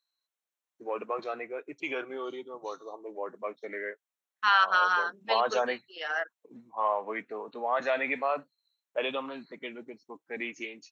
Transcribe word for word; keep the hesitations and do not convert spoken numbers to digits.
Water park जाने का, इतनी गर्मी हो रही है तो वाटर हम लोग वाटर पार्क चले गए। हाँ हाँ हाँ वहाँ जाने यार हाँ वही तो तो वहाँ जाने के बाद पहले तो हमने टिकट विकेट बुक करी, चेंज